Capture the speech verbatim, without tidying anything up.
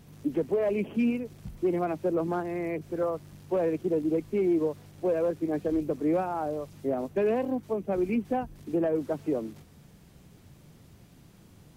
y que pueda elegir quiénes van a ser los maestros, pueda elegir el directivo, puede haber financiamiento privado, digamos, se desresponsabiliza de la educación.